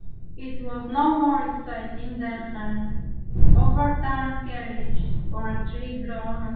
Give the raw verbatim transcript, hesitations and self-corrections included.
It was no more exciting than an overturned carriage or a tree grown